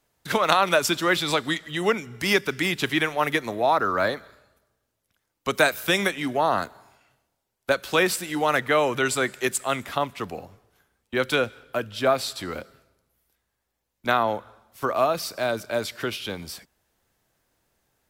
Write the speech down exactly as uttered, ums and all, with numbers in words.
What's going on in that situation is like we, you wouldn't be at the beach if you didn't want to get in the water, right? But that thing that you want, that place that you want to go, there's like, it's uncomfortable. You have to adjust to it. Now, for us as, as Christians,